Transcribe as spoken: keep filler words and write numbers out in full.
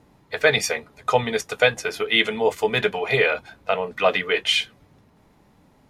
If anything, the Communist defences were even more formidable here than on Bloody Ridge.